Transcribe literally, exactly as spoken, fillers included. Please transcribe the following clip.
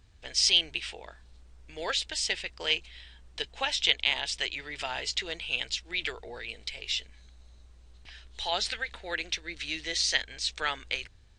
been seen before. More specifically, the question asks that you revise to enhance reader orientation. Pause the recording to review this sentence from a